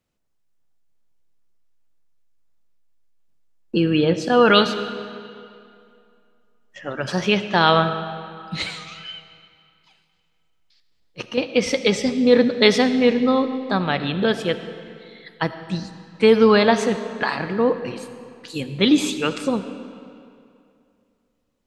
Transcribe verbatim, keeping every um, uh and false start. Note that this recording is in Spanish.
Y bien sabroso. Sabrosa sí estaba. Es que ese, ese Esmirno, ese Esmirno tamarindo, así a, a ti te duele aceptarlo, es bien delicioso.